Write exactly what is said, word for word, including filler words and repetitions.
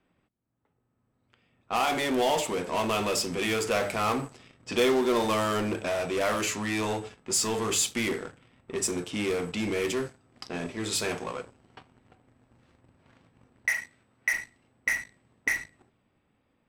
Hi, I'm Ian Walsh with online lesson videos dot com. Today we're going to learn uh, the Irish reel, The Silver Spear. It's in the key of D major, and here's a sample of it.